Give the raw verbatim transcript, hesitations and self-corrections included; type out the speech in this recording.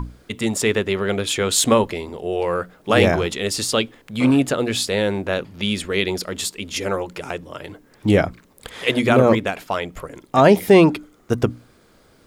it didn't say that they were going to show smoking or language. Yeah. And it's just like, you need to understand that these ratings are just a general guideline. Yeah. And you got to you know, read that fine print. I think that the